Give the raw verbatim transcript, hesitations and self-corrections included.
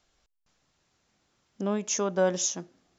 ну и че дальше